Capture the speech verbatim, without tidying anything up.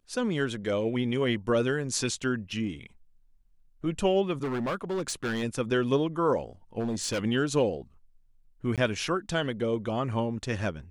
Some years ago, we knew a brother and sister G, who told of the remarkable experience of their little girl, only seven years old, who had a short time ago gone home to heaven.